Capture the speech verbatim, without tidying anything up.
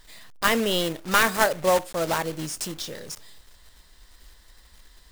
I mean, my heart broke for a lot of these teachers.